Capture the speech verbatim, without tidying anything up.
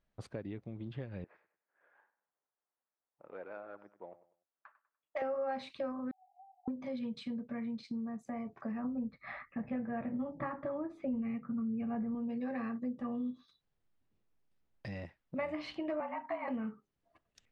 Lascaria com vinte reais. Era muito bom. Eu acho que eu vi muita gente indo pra Argentina nessa época, realmente. Só que agora não tá tão assim, né? A economia lá deu uma melhorada, então. É, Mas acho que ainda vale a pena.